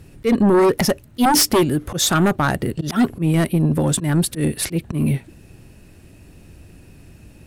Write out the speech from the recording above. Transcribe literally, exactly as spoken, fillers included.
den måde altså indstillet på samarbejde langt mere end vores nærmeste slægtninge.